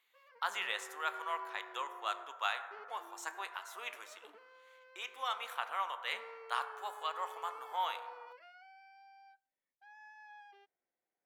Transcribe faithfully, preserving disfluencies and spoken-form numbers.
আজি ৰেষ্টুৰাখনৰ খাদ্যৰ সোৱাদটো পাই মই সঁচাকৈ আচৰিত হৈছিলোঁ। এইটো আমি সাধাৰণতে তাত পোৱা সোৱাদৰ সমান নহয়।